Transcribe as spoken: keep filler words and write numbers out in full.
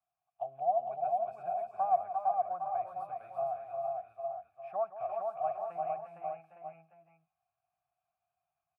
along with the specific products for the basis of design. Shortcuts like stating